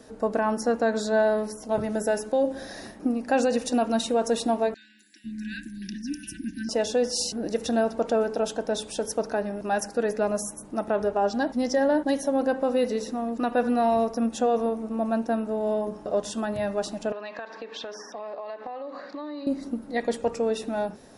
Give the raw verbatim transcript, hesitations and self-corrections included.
po bramce, także sławimy zespół. Każda dziewczyna wnosiła coś nowego do gry. Cieszyć. Dziewczyny odpoczęły troszkę też przed spotkaniem mecz, który jest dla nas naprawdę ważny w niedzielę. No i co mogę powiedzieć? No, na pewno tym przełomowym momentem było otrzymanie właśnie czerwonej kartki przez Olę Paluch. No i jakoś poczułyśmy